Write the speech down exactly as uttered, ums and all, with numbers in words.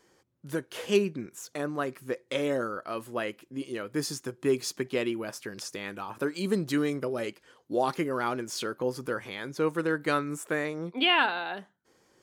the cadence and like the air of like, you know, this is the big spaghetti Western standoff. They're even doing the like walking around in circles with their hands over their guns thing. Yeah.